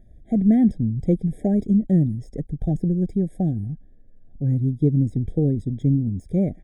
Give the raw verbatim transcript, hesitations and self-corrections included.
Had Manton taken fright in earnest at the possibility of fire, or had he given his employees a genuine scare?